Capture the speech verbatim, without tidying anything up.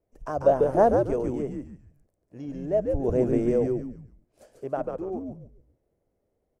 Abraham qui est, il est pour réveiller. Et Babdou,